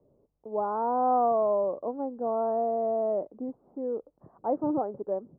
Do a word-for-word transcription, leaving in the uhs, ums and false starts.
Wow. Oh my god. This shoot. Are you following her on Instagram?